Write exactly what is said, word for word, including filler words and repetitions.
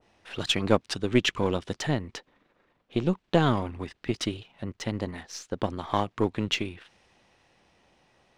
Fluttering up to the ridgepole of the tent, he looked down with pity and tenderness upon the heartbroken chief.